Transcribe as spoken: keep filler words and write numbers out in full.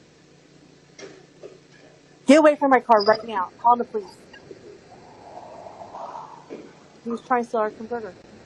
Get away from my car right now. Call the police. He was trying to steal our converter.